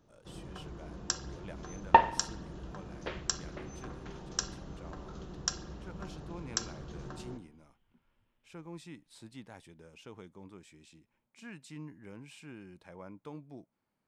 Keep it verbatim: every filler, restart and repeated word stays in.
呃学士班，有两年的来四年的，后来两年制的这个证照。这二十多年来的经营呢、啊，社工系慈济大学的社会工作学系，至今仍是台湾东部